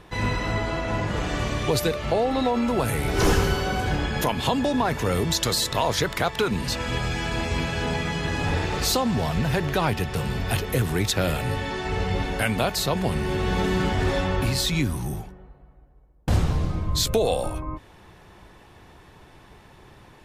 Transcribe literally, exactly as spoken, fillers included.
was that all along the way, from humble microbes to starship captains, someone had guided them at every turn. And that someone is you. Spore.